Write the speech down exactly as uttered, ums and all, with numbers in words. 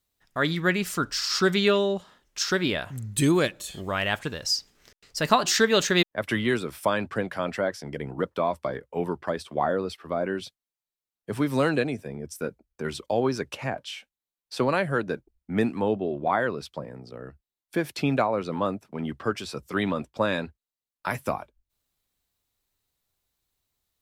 Are you ready for trivial trivia? Do it. Right after this. So I call it trivial trivia. After years of fine print contracts and getting ripped off by overpriced wireless providers, if we've learned anything, it's that there's always a catch. So when I heard that Mint Mobile wireless plans are fifteen dollars a month when you purchase a three-month plan, I thought,